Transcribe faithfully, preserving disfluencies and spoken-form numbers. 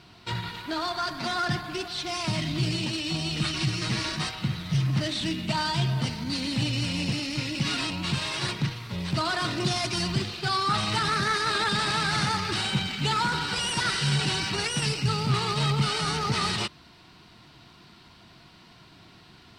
Снова город вечерний зажигает огни. Скоро в небе высоком голубые выйдут.